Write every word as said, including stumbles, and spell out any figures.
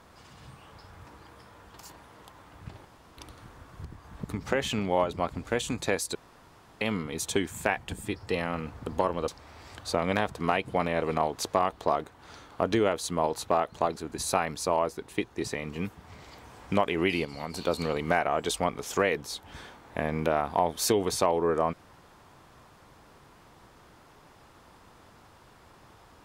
Compression wise, my compression tester M is too fat to fit down the bottom of the, so I'm going to have to make one out of an old spark plug. I do have some old spark plugs of the same size that fit this engine, not iridium ones, it doesn't really matter, I just want the threads, and uh, I'll silver solder it on.